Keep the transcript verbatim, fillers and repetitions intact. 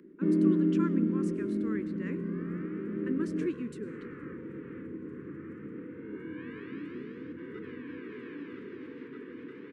I was told a charming Moscow story today, and must treat you to it.